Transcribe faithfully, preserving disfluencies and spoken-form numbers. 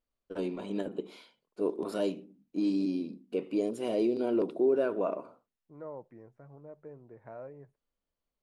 No, imagínate. Tú, o sea, y, y que pienses ahí una locura, wow. No, piensas una pendejada y